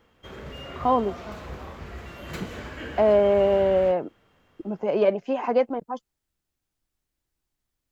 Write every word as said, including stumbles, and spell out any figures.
خالص. آه ما في- يعني في حاجات ما ينفعش.